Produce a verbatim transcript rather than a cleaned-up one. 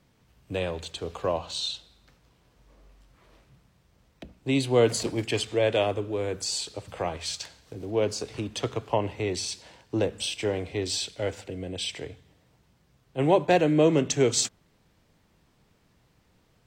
nailed to a cross. These words that we've just read are the words of Christ. They're the words that he took upon his lips during his earthly ministry. And what better moment to have